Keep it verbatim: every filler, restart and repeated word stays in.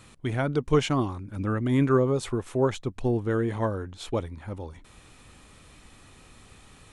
We had to push on, and the remainder of us were forced to pull very hard, sweating heavily.